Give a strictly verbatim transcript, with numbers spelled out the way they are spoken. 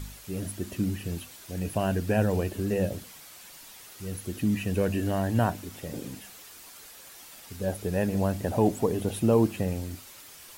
the institutions, when they find a better way to live, the institutions are designed not to change. The best that anyone can hope for is a slow change,